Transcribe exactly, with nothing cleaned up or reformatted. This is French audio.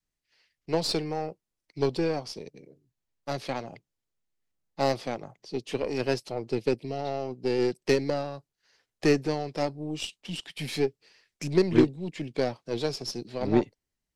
Non seulement l'odeur, c'est infernal, infernal. C'est- Tu, il reste dans tes vêtements, des, tes mains, tes dents, ta bouche, tout ce que tu fais. Même le Oui, goût, tu le perds. Déjà, ça, c'est vraiment oui.